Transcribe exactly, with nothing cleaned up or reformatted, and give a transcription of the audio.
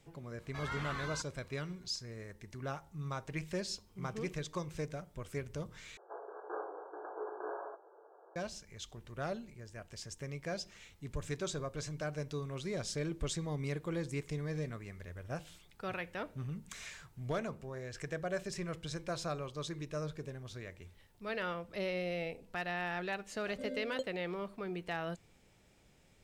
como decimos, de una nueva asociación, se titula Matrices, uh-huh. Matrices con Z, por cierto. Es cultural y es de artes escénicas y, por cierto, se va a presentar dentro de unos días, el próximo miércoles diecinueve de noviembre, ¿verdad? Correcto. Uh-huh. Bueno, pues, ¿qué te parece si nos presentas a los dos invitados que tenemos hoy aquí? Bueno, eh, para hablar sobre este tema tenemos como invitados